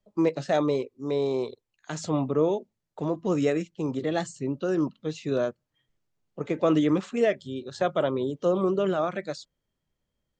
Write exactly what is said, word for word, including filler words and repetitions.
me, o sea, me, me asombró cómo podía distinguir el acento de mi propia ciudad. Porque cuando yo me fui de aquí, o sea, para mí todo el mundo hablaba recasual.